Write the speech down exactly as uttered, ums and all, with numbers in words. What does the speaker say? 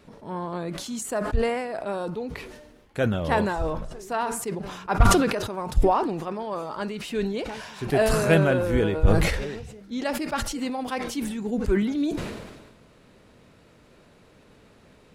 euh, qui s'appelait euh, donc Canaor. Canaor. Ça, c'est bon. À partir de quatre-vingt-trois, donc vraiment euh, un des pionniers. C'était euh, très mal vu à l'époque. Il a fait partie des membres actifs du groupe Limite.